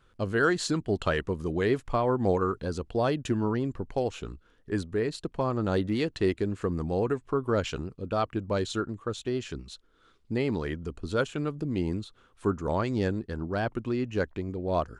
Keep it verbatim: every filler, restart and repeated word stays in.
A very simple type of the wave power motor as applied to marine propulsion is based upon an idea taken from the mode of progression adopted by certain crustaceans, namely the possession of the means for drawing in and rapidly ejecting the water.